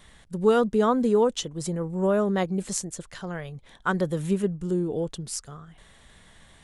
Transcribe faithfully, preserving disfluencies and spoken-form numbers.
The world beyond the orchard was in a royal magnificence of colouring under the vivid blue autumn sky.